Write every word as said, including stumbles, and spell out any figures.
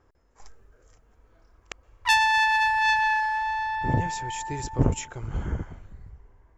у меня всего четыре с поручиком